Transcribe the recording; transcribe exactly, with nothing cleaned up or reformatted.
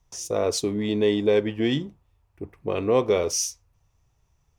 Sa'a so wi nayi laabi joyi, tottuma nogas.